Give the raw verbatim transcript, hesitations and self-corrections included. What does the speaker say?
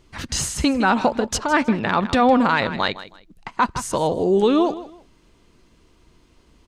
I have to sing that all the time now, don't I? I'm like, absolute.